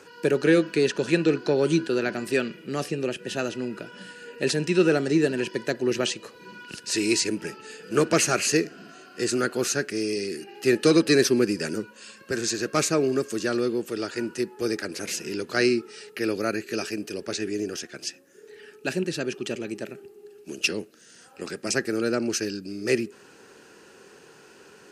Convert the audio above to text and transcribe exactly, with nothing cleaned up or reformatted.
pero creo que escogiendo el cogollito de la canción, no haciéndolas pesadas nunca. El sentido de la medida en el espectáculo es básico. Sí, siempre. No pasarse es una cosa que tiene, todo tiene su medida, ¿no? Pero si se pasa uno, pues ya luego pues la gente puede cansarse. Y lo que hay que lograr es que la gente lo pase bien y no se canse. ¿La gente sabe escuchar la guitarra? Mucho. Lo que pasa es que no le damos el mérito.